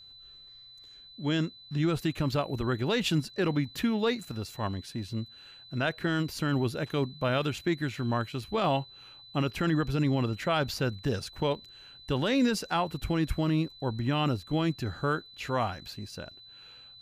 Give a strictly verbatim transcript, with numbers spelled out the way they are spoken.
When the U S D A comes out with the regulations, it'll be too late for this farming season, and that concern was echoed by other speakers' remarks as well. An attorney representing one of the tribes said this, quote, "Delaying this out to twenty twenty or beyond is going to hurt tribes," he said.